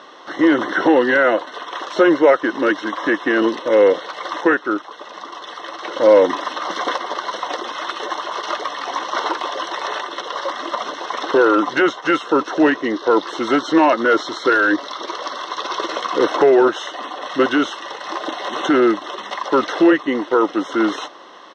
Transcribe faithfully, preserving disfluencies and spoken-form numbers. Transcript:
pins going out. Seems like it makes it kick in uh, quicker. Um, for just just for tweaking purposes. It's not necessary, of course, but just to for tweaking purposes.